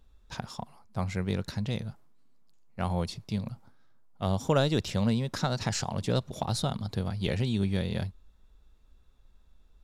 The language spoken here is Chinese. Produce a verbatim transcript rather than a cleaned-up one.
太好了，当时为了看这个，然后我去订了，呃，后来就停了，因为看的太少了，觉得不划算嘛，对吧？也是一个月也